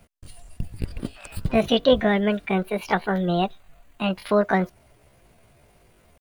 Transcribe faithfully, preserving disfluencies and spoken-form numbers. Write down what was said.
The city government consists of a mayor and four council